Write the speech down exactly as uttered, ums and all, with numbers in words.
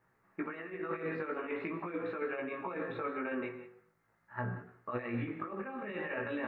ఇప్పుడు ఏదో ఇదో ఎపిసోడ్ నెక్స్ట్ ఇంకో ఎపిసోడ్ రండి ఇంకో ఎపిసోడ్ చూడండి. ఈ ప్రోగ్రామ్ రిలేటెడ్ అడగలేము.